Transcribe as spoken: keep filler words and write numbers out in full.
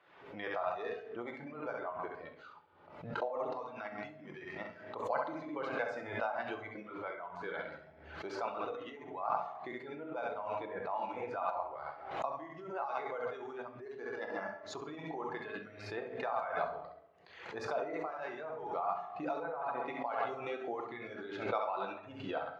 नेता थे जो कि क्रिमिनल बैकग्राउंड के थे। और दो हज़ार उन्नीस में देखें तो तैंतालीस परसेंट ऐसे नेता हैं जो कि क्रिमिनल बैकग्राउंड से रहे हैं। तो इसका मतलब ये हुआ कि क्रिमिनल बैकग्राउंड के नेताओं में इजाफा हुआ है। अब वीडियो में आगे बढ़ते हुए हम देख लेते हैं सुप्रीम कोर्ट के जजमेंट से क्या फायदा होगा। इसका एक फायदा यह होगा कि अगर राजनीतिक पार्टियों ने कोर्ट के निर्देशन का पालन नहीं किया